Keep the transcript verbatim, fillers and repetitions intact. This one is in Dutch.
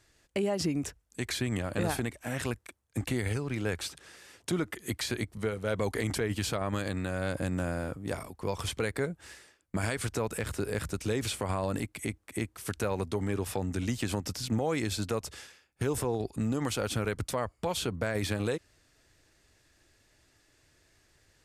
En jij zingt? Ik zing, ja. En ja. dat vind ik eigenlijk een keer heel relaxed. Tuurlijk, ik, ik, we, wij hebben ook één tweetje samen en, uh, en uh, ja, ook wel gesprekken. Maar hij vertelt echt, echt het levensverhaal. En ik, ik, ik vertel het door middel van de liedjes. Want het is, mooi is, is dat heel veel nummers uit zijn repertoire passen bij zijn leven.